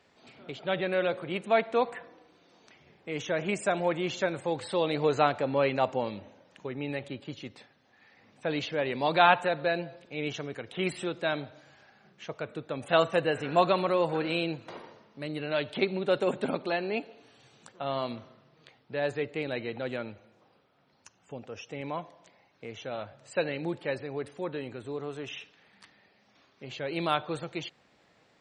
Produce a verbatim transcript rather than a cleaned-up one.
És nagyon örülök, hogy itt vagytok, és hiszem, hogy Isten fog szólni hozzánk a mai napon, hogy mindenki kicsit felismerje magát ebben. Én is, amikor készültem, sokat tudtam felfedezni magamról, hogy én mennyire nagy képmutató tudok lenni. Um, de ez egy tényleg egy nagyon fontos téma, és uh, szeretném úgy kezdeni, hogy forduljunk az Úrhoz, és, és uh, imádkozunk, és